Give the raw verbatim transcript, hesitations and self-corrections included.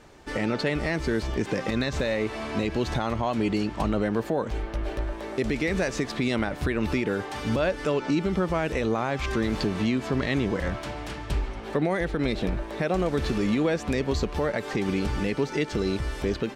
Entertain Answers is the N S A Naples Town Hall meeting on November fourth. It begins at six p.m. at Freedom Theater, but they'll even provide a live stream to view from anywhere. For more information, head on over to the U S Naples Support Activity Naples, Italy Facebook